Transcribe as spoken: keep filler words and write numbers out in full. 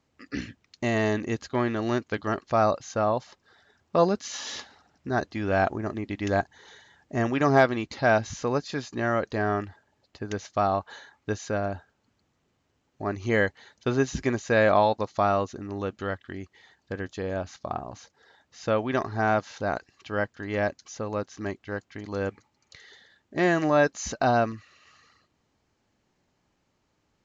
and it's going to lint the grunt file itself. Well, let's not do that. We don't need to do that. And we don't have any tests, so let's just narrow it down to this file, this uh, one here. So this is going to say all the files in the lib directory that are J S files. So we don't have that directory yet, so let's make directory lib. And let's um,